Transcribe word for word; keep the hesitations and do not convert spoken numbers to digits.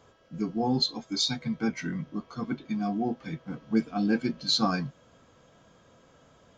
The walls of the second bedroom were covered in a wallpaper with a livid design.